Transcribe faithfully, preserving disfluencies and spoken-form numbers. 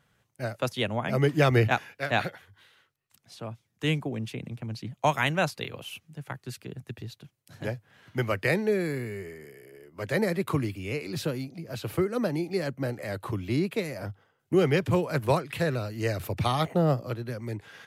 Ja. første januar, ikke? Jeg er med. Jeg er med. Ja. Ja. Ja. Så det er en god indtjening, kan man sige. Og regnværsdag også. Det er faktisk øh, det bedste. Ja, men hvordan, øh, hvordan er det kollegiale så egentlig? Altså, føler man egentlig, at man er kollegaer? Nu er jeg med på, at Volt kalder jer for partnere og det der, men,